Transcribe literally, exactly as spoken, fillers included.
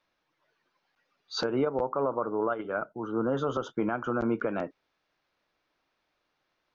Seria bo que la verdulaire us donés els espinacs una mica net.